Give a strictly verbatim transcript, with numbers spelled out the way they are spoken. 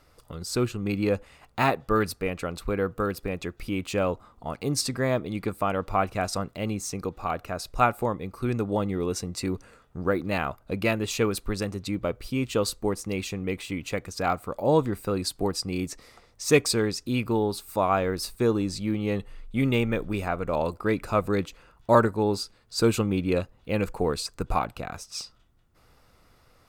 on social media, at Birds Banter on Twitter, Birds Banter P H L on Instagram, and you can find our podcast on any single podcast platform, including the one you're listening to right now. Again, the show is presented to you by P H L Sports Nation. Make sure you check us out for all of your Philly sports needs. Sixers, Eagles, Flyers, Phillies, Union, you name it, we have it all. Great coverage, articles, social media, and of course, the podcasts.